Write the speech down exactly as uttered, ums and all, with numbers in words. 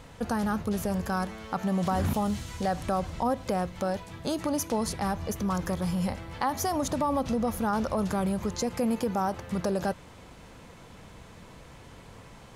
तैनात पुलिस एहलकार अपने mobile phone, laptop और टैब पर ई पुलिस पोस्ट ऐप इस्तेमाल कर रहे हैं। ऐप से मुश्तबा मतलूब अफराद और गाड़ियों को चेक करने के बाद मुतल्लिका